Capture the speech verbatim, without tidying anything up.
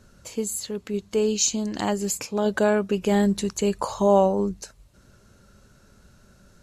His reputation as a slugger began to take hold.